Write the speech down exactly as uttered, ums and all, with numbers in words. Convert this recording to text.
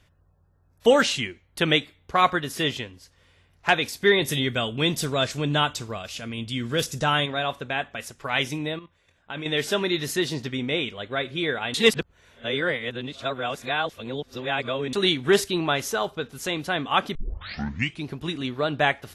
force you to make proper decisions, have experience under your belt, when to rush, when not to rush. I mean, do you risk dying right off the bat by surprising them? I mean, there's so many decisions to be made. Like right here, I'm actually risking myself, but at the same time, occupy. You can completely run back the